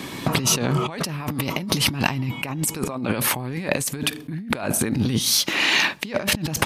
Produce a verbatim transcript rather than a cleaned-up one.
Heute haben wir endlich mal eine ganz besondere Folge. Es wird übersinnlich. Wir öffnen das